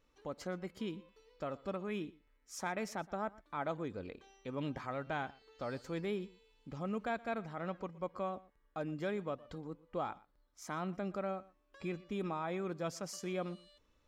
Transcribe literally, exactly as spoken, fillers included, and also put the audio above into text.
पछर देखि तरतर होई साढ़े सात हाथ आड़ हो गले एवं ढालटा तले थोईदे धनुकाकार धारण पूर्वक अंजलिबद्ध भूत्वा शांतंकर कीर्ति मायुर जशश्रियम